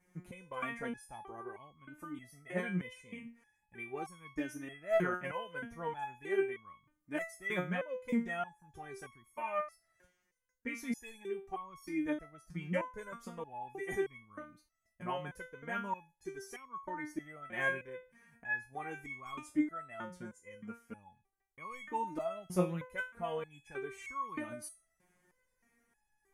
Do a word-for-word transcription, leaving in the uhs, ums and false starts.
who came by and tried to stop Robert Altman from using the editing machine, and he wasn't a designated editor, and Altman threw him out of the editing room. Next day, a memo came down from twentieth Century Fox, basically stating a new policy that there was to be no pinups on the wall of the editing rooms. And Altman took the memo to the sound recording studio and added it as one of the loudspeaker announcements in the film. Elliot Gould and Donald Sutherland kept calling each other Shirley on